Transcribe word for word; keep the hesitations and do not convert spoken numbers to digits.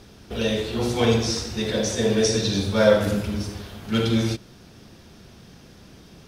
Like your phones, they can send messages via Bluetooth. Bluetooth